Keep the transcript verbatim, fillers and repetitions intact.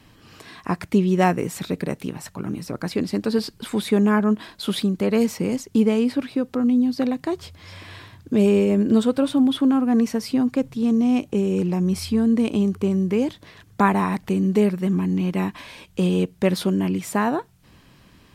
actividades recreativas, colonias de vacaciones. Entonces fusionaron sus intereses y de ahí surgió Pro Niños de la Calle. Eh, nosotros somos una organización que tiene eh, la misión de entender para atender de manera eh, personalizada